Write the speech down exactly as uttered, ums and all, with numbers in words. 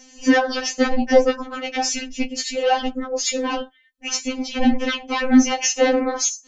i amb les tècniques de comunicació institucional i promocional distingint entre internes i externes.